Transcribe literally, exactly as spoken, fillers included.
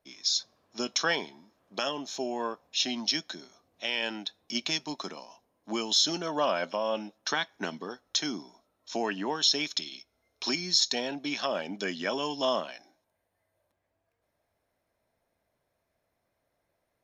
The train bound for Shinjuku and Ikebukuro will soon arrive on track number two. For your safety, please stand behind the yellow line.